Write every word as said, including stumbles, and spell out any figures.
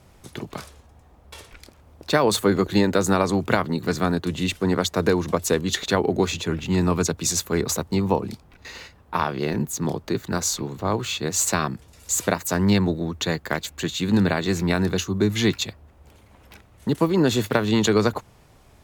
trupa. Ciało swojego klienta znalazł prawnik wezwany tu dziś, ponieważ Tadeusz Bacewicz chciał ogłosić rodzinie nowe zapisy swojej ostatniej woli. A więc motyw nasuwał się sam. Sprawca nie mógł czekać, w przeciwnym razie zmiany weszłyby w życie. Nie powinno się wprawdzie niczego zakładać.